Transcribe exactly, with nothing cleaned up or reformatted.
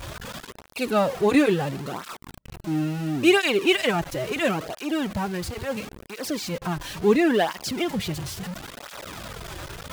그러니까 월요일 날인가. 음. 일요일 일요일에 왔지. 일요일 왔다. 일요일 밤에 새벽에 여섯 시에 아 월요일 날 아침 일곱 시에 잤어요.